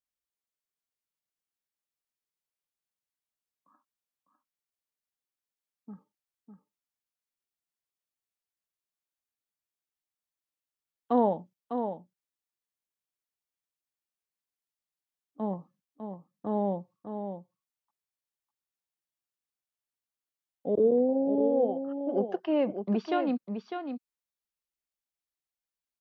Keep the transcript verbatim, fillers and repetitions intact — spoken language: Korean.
어. 어. 어. 어. 어. 어. 어. 어. 오. 그럼 오. 어떻게 어떻게 미션임 미션임